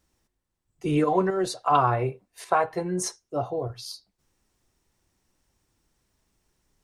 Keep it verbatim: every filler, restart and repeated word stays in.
The owner's eye fattens the horse.